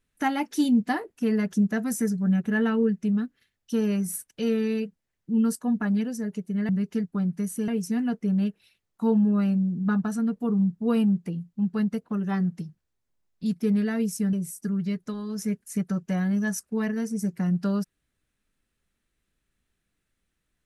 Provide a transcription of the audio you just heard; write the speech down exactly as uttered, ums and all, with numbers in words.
Está la quinta, que la quinta pues se suponía que era la última, que es eh, unos compañeros, el que tiene la de que el puente se la visión, lo tiene como en, van pasando por un puente, un puente colgante, y tiene la visión, destruye todo, se, se totean esas cuerdas y se caen todos.